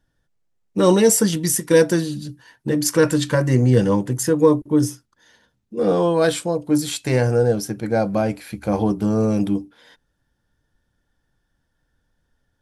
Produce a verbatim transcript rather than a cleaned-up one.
Não, não é essas bicicletas, de- não é bicicleta de academia, não. Tem que ser alguma coisa. Não, eu acho uma coisa externa, né? Você pegar a bike e ficar rodando.